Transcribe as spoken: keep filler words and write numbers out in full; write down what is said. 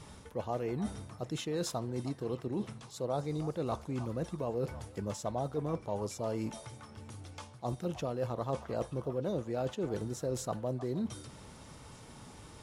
ප්‍රහාරයෙන් අතිශය සංවේදී තොරතුරු සොරා ගැනීමට ලක්වී නොමැති බව එම සමාගම පවසයි. අන්තර්ජාලය හරහා ක්‍රියාත්මක වන ව්‍යාජ වෙළඳසැල් සම්බන්ධයෙන්